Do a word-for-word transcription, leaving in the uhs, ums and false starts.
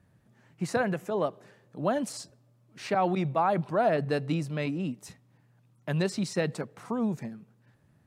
He said unto Philip, Whence shall we buy bread that these may eat? And this he said to prove him,